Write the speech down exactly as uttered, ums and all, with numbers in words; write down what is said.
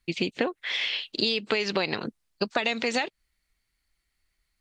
visito. Y pues bueno, para empezar,